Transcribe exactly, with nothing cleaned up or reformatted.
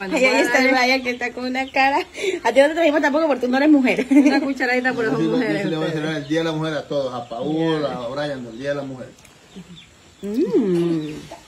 Ay, ahí está el Brian que está con una cara. A ti no te trajimos tampoco porque tú no eres mujer. Una cucharadita por son mujeres. Le voy a celebrar el Día de la Mujer a todos, a Paola, a Brian, el Día de la Mujer. Mm.